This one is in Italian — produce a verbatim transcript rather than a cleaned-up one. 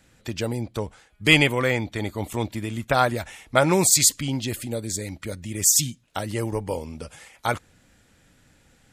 atteggiamento benevolente nei confronti dell'Italia, ma non si spinge fino ad esempio a dire sì agli Eurobond. Al